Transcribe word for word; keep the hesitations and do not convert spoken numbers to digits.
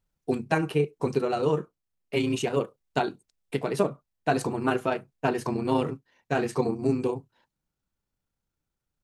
un tanque controlador e iniciador, tal que cuáles son, tales como un Malphite, tales como un Ornn, tales como un Mundo.